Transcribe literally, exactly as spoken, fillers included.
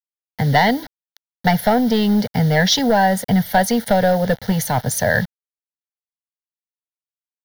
And then my phone dinged, and there she was in a fuzzy photo with a police officer.